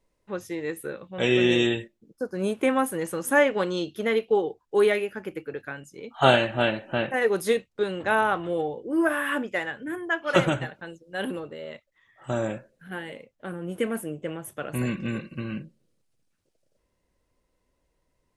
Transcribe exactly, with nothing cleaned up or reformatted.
欲しいです。本当に。ええ、ちょっと似てますね。その最後にいきなりこう追い上げかけてくる感じ。はいはいはい。最後じゅっぷんがもう、うわーみたいな、なんだこれみたいな感じになるので、はい。はい。あの、似てます、似てます、パラうんうサイトと。んうん。